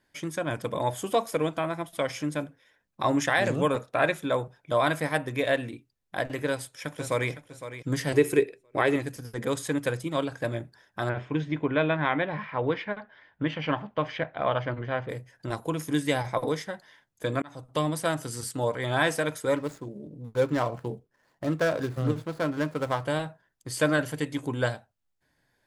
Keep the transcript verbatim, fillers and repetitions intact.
عشرين سنة هتبقى مبسوط أكتر وأنت عندك خمسة وعشرين سنة. أو مش عارف بالظبط. برضه، كنت عارف لو لو أنا في حد جه قال لي قال لي كده بشكل صريح مش هتفرق وعادي إنك أنت تتجوز سن تلاتين، أقول لك تمام. أنا الفلوس دي كلها اللي أنا هعملها هحوشها، مش عشان أحطها في شقة ولا عشان مش عارف إيه. أنا كل الفلوس دي هحوشها في إن أنا أحطها مثلا في استثمار. يعني أنا عايز أسألك سؤال بس وجاوبني على طول. أنت مم. الفلوس مثلا اللي أنت دفعتها السنة اللي فاتت دي كلها،